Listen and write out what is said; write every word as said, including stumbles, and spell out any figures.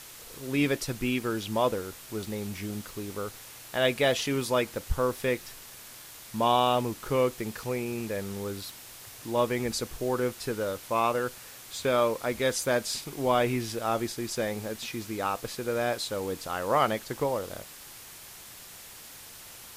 Leave It to Beaver's mother was named June Cleaver. And I guess she was like the perfect mom who cooked and cleaned and was loving and supportive to the father. So I guess that's why he's obviously saying that she's the opposite of that. So it's ironic to call her that.